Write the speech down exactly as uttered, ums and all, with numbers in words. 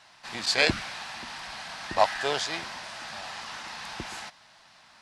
He said, Bhakta, see,